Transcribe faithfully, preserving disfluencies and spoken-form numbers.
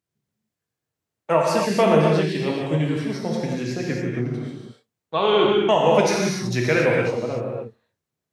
Alors, si tu me parles d'un D J qui est vraiment connu de fou, je pense que D J Snake est plus connu de tous. Ah oui, oui. Non, en fait, c'est D J Khaled, en fait, voilà.